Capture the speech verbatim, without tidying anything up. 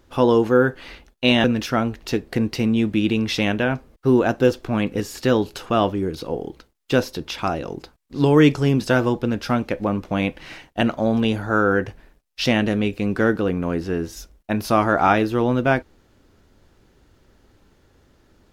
pull over and in the trunk to continue beating Shanda, who at this point is still twelve years old, just a child. Lori claims to have opened the trunk at one point and only heard Shanda making gurgling noises and saw her eyes roll in the back.